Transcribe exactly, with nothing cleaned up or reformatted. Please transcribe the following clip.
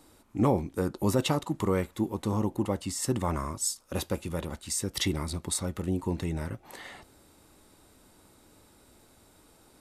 No, od začátku projektu, od toho roku dva tisíce dvanáct, respektive dva tisíce třináct jsme poslali první kontejner,